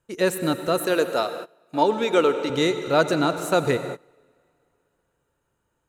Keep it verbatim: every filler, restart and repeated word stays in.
S ನತ್ತ ಸೆಳೆತ. ಮೌಲ್ವಿಗಳೊಟ್ಟಿಗೆ ರಾಜನಾಥ್ ಸಭೆ.